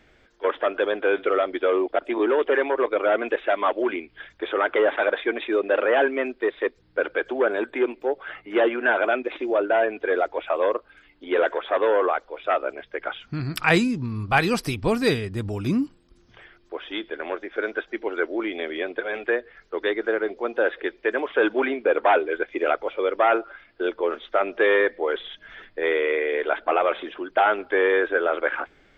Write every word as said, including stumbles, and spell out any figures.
constantemente dentro del ámbito educativo. Y luego tenemos lo que realmente se llama bullying, que son aquellas agresiones y donde realmente se perpetúa en el tiempo y hay una gran desigualdad entre el acosador y el acosado o la acosada en este caso. ¿Hay varios tipos de, de bullying? Pues sí, tenemos diferentes tipos de bullying, evidentemente. Lo que hay que tener en cuenta es que tenemos el bullying verbal, es decir, el acoso verbal, el constante, pues, eh, las palabras insultantes, las vejaciones